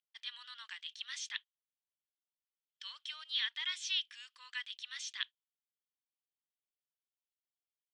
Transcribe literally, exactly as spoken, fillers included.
建物ができました。東京に新しい空港ができました。